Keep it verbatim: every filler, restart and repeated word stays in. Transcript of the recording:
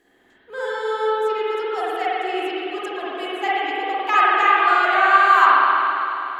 มึงชีวิตกูจะเหมือนเศรษฐีชีวิตกูจะเหมือนปรินเซสอย่างที่กูต้องการทุกอย่างเลยอะ